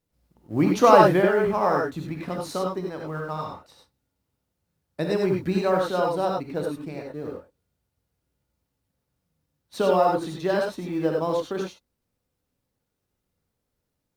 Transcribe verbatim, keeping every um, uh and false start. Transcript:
We try very hard to become something that we're not. And then we beat ourselves up because we can't do it. So I would suggest to you that most Christians